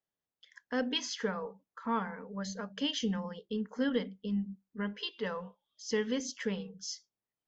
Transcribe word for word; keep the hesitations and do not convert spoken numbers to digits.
A bistro car was occasionally included in Rapido service trains.